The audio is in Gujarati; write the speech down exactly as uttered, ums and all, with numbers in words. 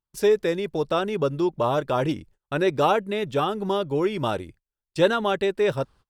સે તેની પોતાની બંદૂક બહાર કાઢી અને ગાર્ડને જાંઘમાં ગોળી મારી, જેના માટે તે હત